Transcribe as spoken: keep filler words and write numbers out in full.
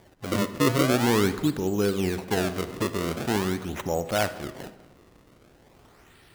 About two hundred million people live in the state of Pacific with Puerto Rican small taxes.